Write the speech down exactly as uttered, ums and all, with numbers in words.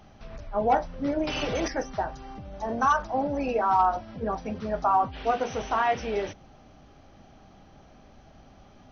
and what really interests them, and not only uh, you know thinking about what the society is